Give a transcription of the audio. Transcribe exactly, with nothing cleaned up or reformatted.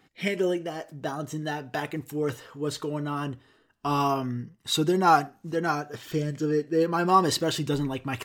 handling that, balancing that back and forth, what's going on. Um, so they're not, they're not fans of it. They, my mom especially doesn't like my